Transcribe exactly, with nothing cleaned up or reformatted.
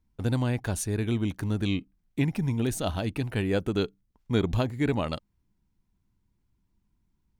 പുരാതനമായ കസേരകൾ വിൽക്കുന്നതിൽ എനിക്ക് നിങ്ങളെ സഹായിക്കാൻ കഴിയാത്തത് നിർഭാഗ്യകരമാണ്.